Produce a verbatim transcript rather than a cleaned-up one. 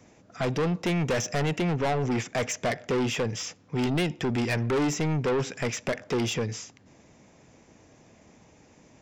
I don't think there's anything wrong with expectations. We need to be embracing those expectations.